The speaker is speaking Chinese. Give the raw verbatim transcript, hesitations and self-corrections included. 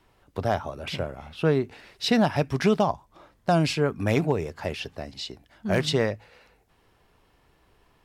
不太好的事儿啊。所以现在还不知道，但是美国也开始担心，而且